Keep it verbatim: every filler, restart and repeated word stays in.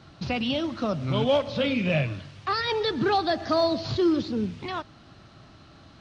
Said you couldn't. Well, what's he then? I'm the brother called Susan. No.